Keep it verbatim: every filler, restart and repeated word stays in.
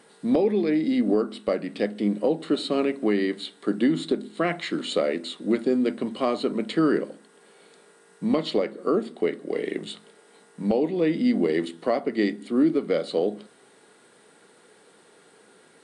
Modal A E works by detecting ultrasonic waves produced at fracture sites within the composite material. Much like earthquake waves, modal A E waves propagate through the vessel